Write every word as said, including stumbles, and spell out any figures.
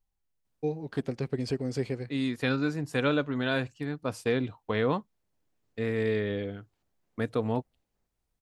¿O, o qué tal tu experiencia con ese jefe? Y siéndote sincero, la primera vez que me pasé el juego, eh, me tomó